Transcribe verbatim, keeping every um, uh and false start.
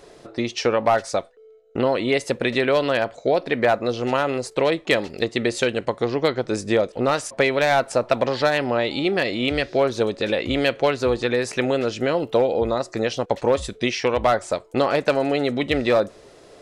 тысячу робаксов. Но есть определенный обход, ребят. Нажимаем настройки. Я тебе сегодня покажу, как это сделать. У нас появляется отображаемое имя и имя пользователя. Имя пользователя, если мы нажмем, то у нас, конечно, попросит тысячу робаксов. Но этого мы не будем делать.